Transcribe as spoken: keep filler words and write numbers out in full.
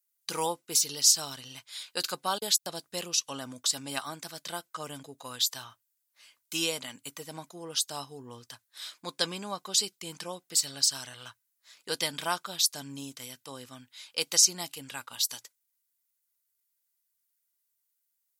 trooppisille saarille, jotka paljastavat perusolemuksemme ja antavat rakkauden kukoistaa. Tiedän, että tämä kuulostaa hullulta, mutta minua kosittiin trooppisella saarella, joten rakastan niitä ja toivon, että sinäkin rakastat.